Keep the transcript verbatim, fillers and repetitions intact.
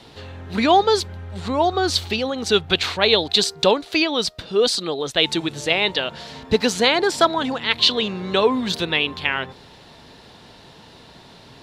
Ryoma's Ryoma's feelings of betrayal just don't feel as personal as they do with Xander, because Xander's someone who actually knows the main character.